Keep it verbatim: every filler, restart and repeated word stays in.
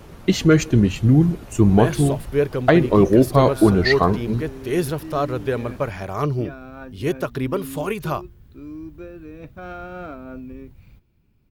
Ich möchte mich nun zum Motto "Ein Europa ohne Schranken" ये तकरीबन फौरी था।